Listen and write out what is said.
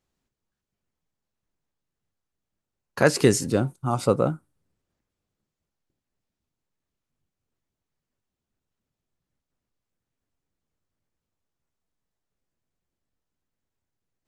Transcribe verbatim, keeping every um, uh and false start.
Kaç kez gidiyorsun haftada?